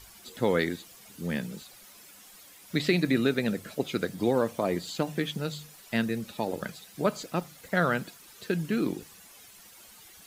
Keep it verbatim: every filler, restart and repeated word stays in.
toys wins. We seem to be living in a culture that glorifies selfishness and intolerance. What's a parent to do?